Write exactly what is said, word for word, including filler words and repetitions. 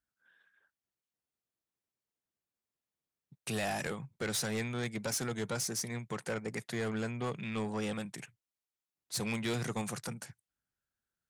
Claro, pero sabiendo de que pase lo que pase, sin importar de qué estoy hablando, no voy a mentir. Según yo es reconfortante.